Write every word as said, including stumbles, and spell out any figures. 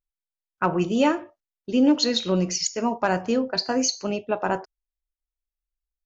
Avui dia, Linux és l'únic sistema operatiu que està disponible per a tots.